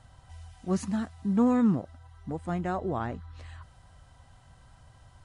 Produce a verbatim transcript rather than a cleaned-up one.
was not normal. We'll find out why.